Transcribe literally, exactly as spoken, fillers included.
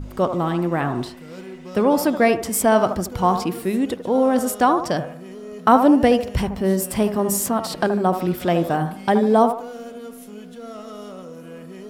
got lying around. They're also great to serve up as party food or as a starter. Oven-baked peppers take on such a lovely flavour. I love